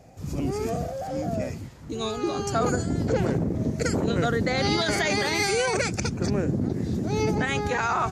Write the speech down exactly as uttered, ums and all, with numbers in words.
Let me see. Okay. You gonna, you gonna tell her? Come here. You gonna go to daddy? You gonna say thank you? Come here. Thank y'all.